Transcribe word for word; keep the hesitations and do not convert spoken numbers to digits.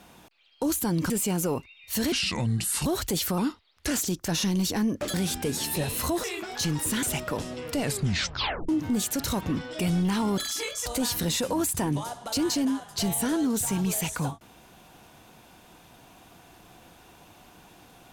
Ostern kommt es ja so frisch und fruchtig vor. Das liegt wahrscheinlich an richtig für Frucht. Cinzano Secco. Der ist nicht und nicht so trocken. Genau richtig frische Ostern. Cin Cin Cinzano Semi Secco.